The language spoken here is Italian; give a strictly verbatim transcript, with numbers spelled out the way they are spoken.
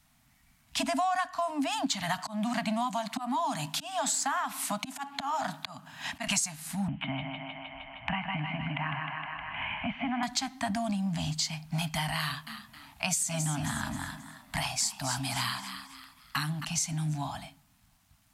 che devo ora convincere da condurre di nuovo al tuo amore, che io, Saffo, ti fa torto, perché se fugge, presto inseguirà, e se non accetta doni invece, ne darà, e se non ama, presto amerà, anche se non vuole.